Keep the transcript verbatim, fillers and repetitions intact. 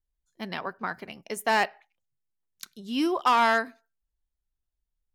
in network marketing is that you are